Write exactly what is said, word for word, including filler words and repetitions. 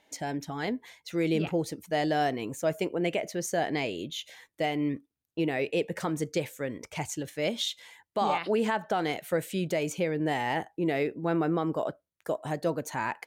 term time. It's really yeah. important for their learning. So I think when they get to a certain age, then, you know, it becomes a different kettle of fish. But yeah. we have done it for a few days here and there. You know, when my mum got got her dog attack,